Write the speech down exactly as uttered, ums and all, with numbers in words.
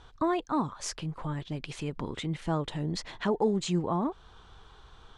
"I ask," inquired Lady Theobald in fell tones, "how old you are?"